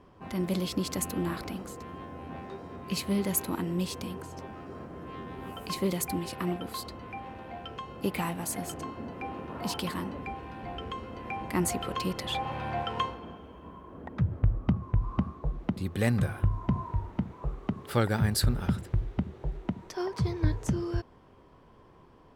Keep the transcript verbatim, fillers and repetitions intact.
dann will ich nicht, dass du nachdenkst. Ich will, dass du an mich denkst. Ich will, dass du mich anrufst. Egal was ist. Ich gehe ran. Ganz hypothetisch. Die Blender. Folge eins von acht.